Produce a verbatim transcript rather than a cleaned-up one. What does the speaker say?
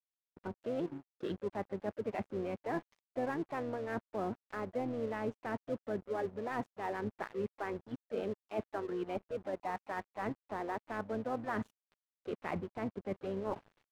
Okey, cikgu kata apa dekat sini kata, terangkan mengapa ada nilai satu per dua belas dalam takrifan jisim atom relatif berdasarkan skala karbon dua belas. Okey, tadi kan kita tengok